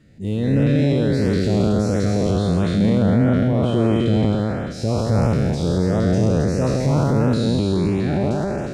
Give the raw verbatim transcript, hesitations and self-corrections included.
Self-confidence.